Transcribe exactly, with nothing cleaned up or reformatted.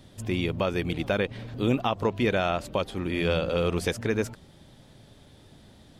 baze militare în apropierea spațiului rusesc. Credeți